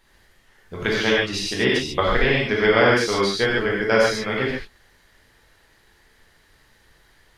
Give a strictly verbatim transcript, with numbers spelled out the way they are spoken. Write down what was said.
На протяжении десятилетий Бахрейн добивается успеха в ликвидации многих